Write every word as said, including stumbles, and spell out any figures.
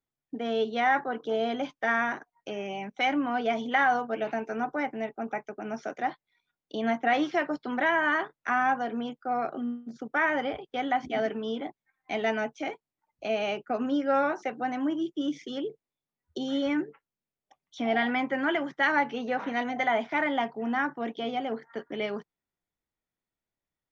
de ella porque él está eh, enfermo y aislado, por lo tanto no puede tener contacto con nosotras. Y nuestra hija acostumbrada a dormir con su padre, que él la hacía dormir en la noche, eh, conmigo se pone muy difícil y generalmente no le gustaba que yo finalmente la dejara en la cuna porque a ella le gustó, le gustó